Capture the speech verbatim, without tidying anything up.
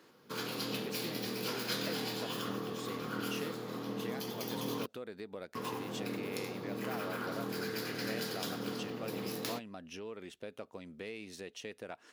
molto semplice. C'è anche qualche ascoltatore, Deborah, che ci dice che in realtà ha guardato che Tesla ha una percentuale di Bitcoin maggiore rispetto a Coinbase, eccetera.